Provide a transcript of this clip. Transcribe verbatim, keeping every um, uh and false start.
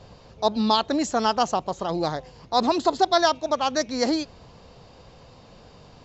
अब मातमी सन्नाटा सा पसरा हुआ है। अब हम सबसे पहले आपको बता दें कि यही